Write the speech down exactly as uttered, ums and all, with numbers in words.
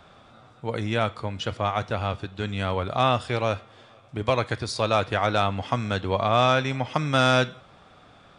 وإياكم شفاعتها في الدنيا والآخرة ببركة الصلاة على محمد وآل محمد.